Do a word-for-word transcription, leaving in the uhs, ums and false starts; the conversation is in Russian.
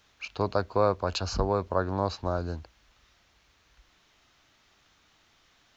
что такое почасовой прогноз на день